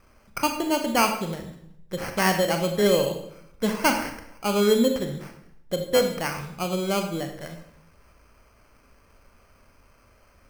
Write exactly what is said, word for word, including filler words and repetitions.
custom of a document, the spavot of a bill, the husk of a remittance, the bed down of a love letter.